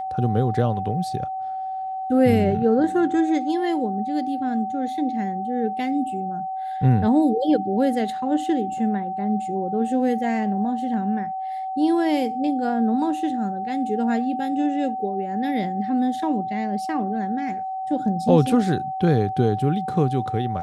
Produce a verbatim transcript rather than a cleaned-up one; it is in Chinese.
它就没有这样的东西啊。对，嗯有的时候就是因为我们这个地方就是盛产就是柑橘嘛，嗯然后我也不会在超市里去买柑橘，我都是会在农贸市场买，因为那个农贸市场的柑橘的话，一般就是果园的人他们上午摘了，下午就来卖了，就很新哦，就鲜。是对对，就立刻就可以买